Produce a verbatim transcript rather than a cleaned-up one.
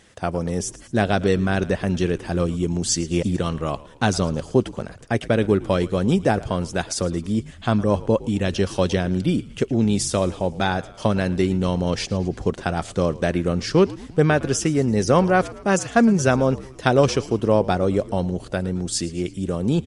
توانست لقب مرد حنجره طلایی موسیقی ایران را از آن خود کند. اکبر گلپایگانی در پانزده سالگی همراه با ایرج خواجه امیری که او نیز سالها بعد خواننده ناماشنا و پرطرفدار در ایران شد، به مدرسه نظام رفت و از همین زمان تلاش خود را برای آموختن موسیقی ایرانی